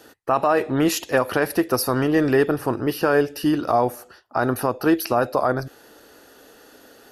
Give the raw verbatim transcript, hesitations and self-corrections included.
Dabei mischt er kräftig das Familienleben von Michael Thiel auf, einem Vertriebsleiter eines